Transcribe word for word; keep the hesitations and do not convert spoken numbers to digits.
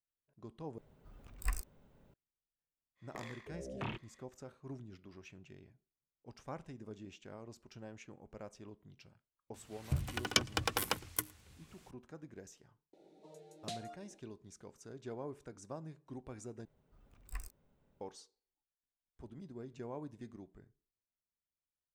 Gotowe. Na amerykańskich lotniskowcach również dużo się dzieje. O czwartej dwadzieścia rozpoczynają się operacje lotnicze. Osłona i rozpoznanie. I tu krótka dygresja. Amerykańskie lotniskowce działały w tak zwanych grupach zadań. Pod Midway działały dwie grupy.